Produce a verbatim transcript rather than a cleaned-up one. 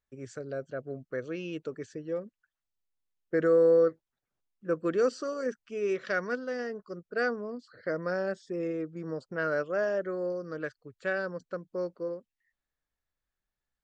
quizás la atrapa un perrito, qué sé yo. Pero lo curioso es que jamás la encontramos, jamás eh, vimos nada raro, no la escuchamos tampoco.